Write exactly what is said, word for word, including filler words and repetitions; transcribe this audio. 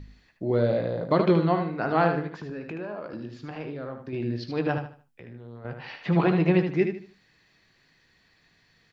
وبرضه نوع من انواع الريميكس زي كده اللي اسمها ايه يا ربي، اللي اسمه ايه ده، ال- في مغني جامد جدا.